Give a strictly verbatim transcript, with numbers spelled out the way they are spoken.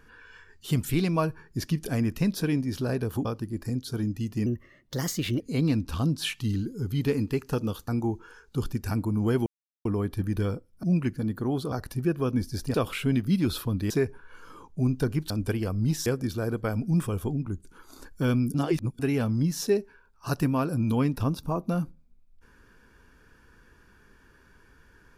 Ich empfehle mal, es gibt eine Tänzerin, die ist leider großartige Tänzerin, die den klassischen engen Tanzstil wieder entdeckt hat nach Tango durch die Tango Nuevo Leute wieder unglücklich eine groß aktiviert worden ist. Es gibt auch schöne Videos von der. Und da gibt es Andrea Misse, die ist leider bei einem Unfall verunglückt. Ähm, Andrea Misse hatte mal einen neuen Tanzpartner.